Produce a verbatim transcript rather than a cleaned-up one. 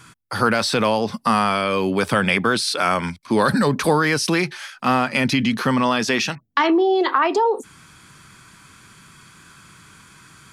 hurt us at all uh, with our neighbors um, who are notoriously uh, anti-decriminalization? I mean, I don't